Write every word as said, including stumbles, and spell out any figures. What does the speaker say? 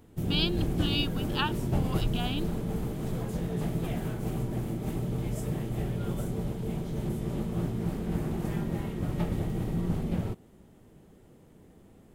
Bin flew with F four again.